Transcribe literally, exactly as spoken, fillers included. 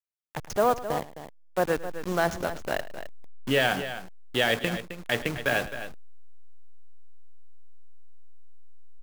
still upset, but it's less upset. Yeah, yeah. I think I think that